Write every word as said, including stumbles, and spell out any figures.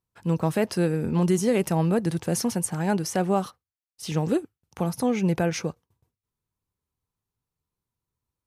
Donc en fait, euh, mon désir était en mode, de toute façon, ça ne sert à rien de savoir si j'en veux. Pour l'instant, je n'ai pas le choix.